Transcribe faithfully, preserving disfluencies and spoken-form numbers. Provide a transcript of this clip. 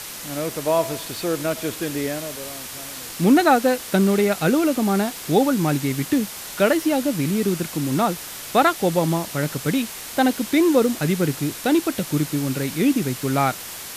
முன்னதாக தன்னுடைய அலுவலகமான ஓவல் மாளிகையை விட்டு கடைசியாக வெளியேறுவதற்கு முன்னால் பராக் ஒபாமா வழக்கப்படி தனக்கு பின் வரும் அதிபருக்கு தனிப்பட்ட குறிப்பு ஒன்றை எழுதி வைத்துள்ளார்.